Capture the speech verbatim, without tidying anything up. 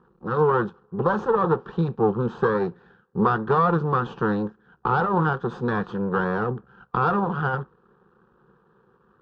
In other words, blessed are the people who say, my God is my strength. I don't have to snatch and grab. I don't have